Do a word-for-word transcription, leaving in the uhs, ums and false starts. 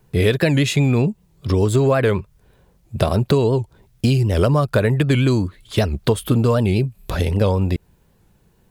Air కండీషనింగ్ను రోజూ వాడాం, దాంతో ఈ నెల మా కరెంటు బిల్లు ఎంతొస్తుందో అని భయంగా ఉంది.